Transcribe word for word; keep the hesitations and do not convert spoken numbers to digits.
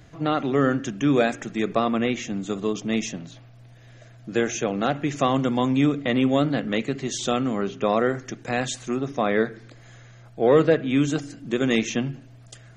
not learn to do after the abominations of those nations. There shall not be found among you anyone that maketh his son or his daughter to pass through the fire, or that useth divination,